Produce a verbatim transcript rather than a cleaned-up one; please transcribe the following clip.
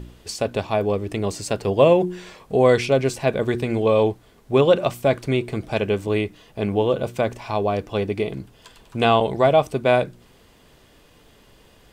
set to high while everything else is set to low? Or should I just have everything low? Will it affect me competitively, and will it affect how I play the game? Now, right off the bat,